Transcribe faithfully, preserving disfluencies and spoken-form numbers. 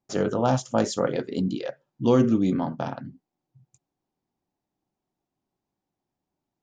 The last Viceroy of India, Lord Louis Mountbatten.